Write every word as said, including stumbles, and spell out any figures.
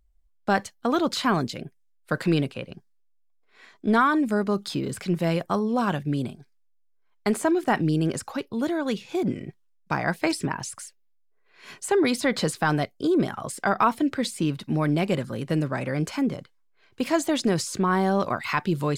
but a little challenging for communicating. Nonverbal cues convey a lot of meaning, and some of that meaning is quite literally hidden by our face masks. Some research has found that emails are often perceived more negatively than the writer intended, because there's no smile or happy voice